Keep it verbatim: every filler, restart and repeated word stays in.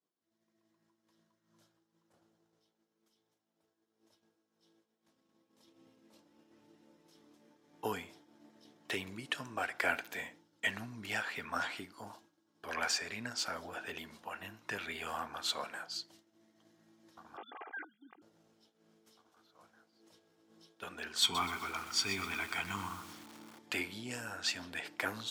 Hoy te invito a embarcarte en un viaje mágico por las serenas aguas del imponente río Amazonas, donde el suave balanceo de la canoa te guía hacia un descanso